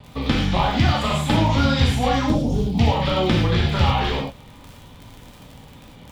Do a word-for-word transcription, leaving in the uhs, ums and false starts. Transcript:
А я заслуженный свой ужин гордо улетаю.